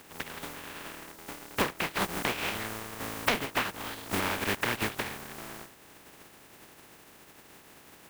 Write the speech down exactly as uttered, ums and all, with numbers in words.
Porque también te damos, Madre Calliope.